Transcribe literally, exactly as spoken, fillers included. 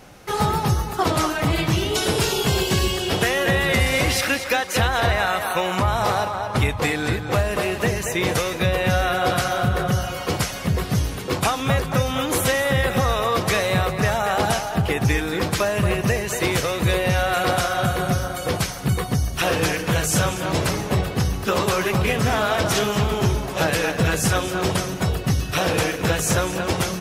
तेरे इश्क का छाया खुमार ये दिल परदेसी हो गया, हमें तुमसे हो गया प्यार के दिल परदेसी हो गया। हर कसम तोड़ के ना चूं, हर कसम हर कसम